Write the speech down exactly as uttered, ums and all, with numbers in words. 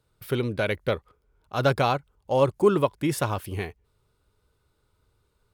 Film director, اداکار اور کل وقتی صحافی ہیں۔